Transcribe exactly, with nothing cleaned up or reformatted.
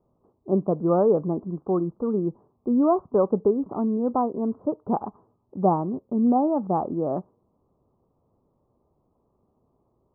In February of nineteen forty-three, the U S built a base on nearby Amchitka. Then, in May of that year,